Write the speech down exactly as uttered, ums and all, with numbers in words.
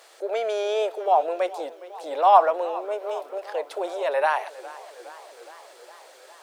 กูไม่มีกูบอกมึงไปกี่กี่รอบแล้วมึงไม่ไม่ไม่เคยช่วยเหี้ยอะไรได้